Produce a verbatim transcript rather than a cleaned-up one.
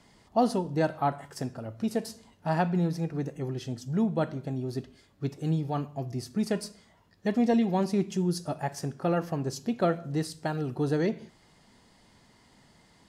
Also, there are accent color presets. I have been using it with the Evolutionix Blue, but you can use it with any one of these presets. Let me tell you, once you choose an accent color from the speaker, this panel goes away.